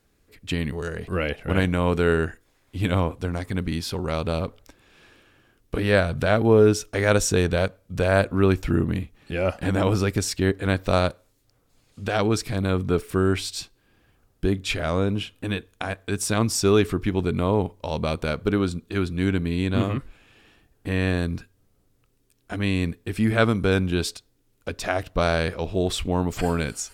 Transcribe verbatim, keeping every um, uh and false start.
January. Right. right. When I know they're, you know, they're not going to be so riled up. But yeah, that was, I got to say that that really threw me. Yeah. And that was like a scare. And I thought that was kind of the first big challenge. And it, I, it sounds silly for people that know all about that, but it was, it was new to me, you know? Mm-hmm. And I mean, if you haven't been just attacked by a whole swarm of hornets